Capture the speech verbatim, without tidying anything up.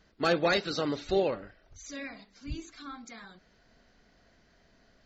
My wife is on the floor. Sir, please calm down.